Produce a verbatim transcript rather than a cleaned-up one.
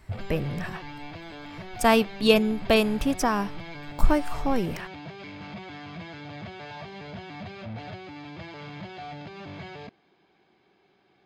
เป็นค่ะใจเย็นเป็นที่จะค่อยๆค่ะ